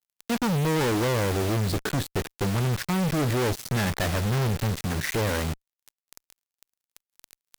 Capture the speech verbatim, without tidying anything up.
Even more aware of the room's acoustics than when I'm trying to enjoy a snack I have no intention of sharing.